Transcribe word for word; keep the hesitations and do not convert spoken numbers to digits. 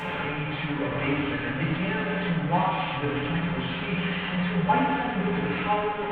into a basin and began to wash with tranquil speech and to write them with the power